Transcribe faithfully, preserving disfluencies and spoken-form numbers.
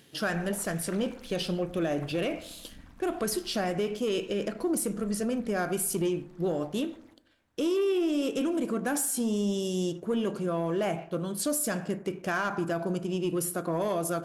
Cioè, nel senso, a me piace molto leggere, però poi succede che eh, è come se improvvisamente avessi dei vuoti e, e non mi ricordassi quello che ho letto. Non so se anche a te capita, come ti vivi questa cosa.